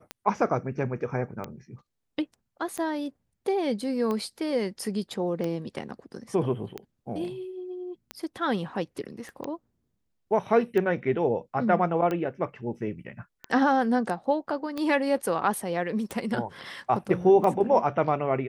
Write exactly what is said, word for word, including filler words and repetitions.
朝がめちゃめちゃ早くなるんですよ。え、朝行って授業して、次朝礼みたいなことですか？そうそうそうそう。うえん。ー、それ単位入ってるんですか？は入ってないけど、うん。頭の悪いやつは強制みたいな。ああ、なんか放課後にやるやつを朝やるみたいな うん。こあ、で、となん放課後ですかね。も頭の悪い